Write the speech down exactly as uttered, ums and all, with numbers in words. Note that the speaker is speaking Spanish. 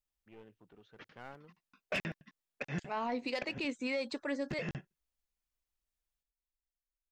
vio en el futuro cercano. Ay, fíjate que sí, de hecho, por eso te,